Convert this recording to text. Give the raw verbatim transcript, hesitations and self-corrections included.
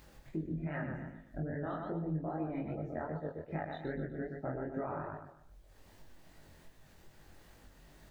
Feet and hands. And we're not building the body angle established at the catch during the first part of the drive.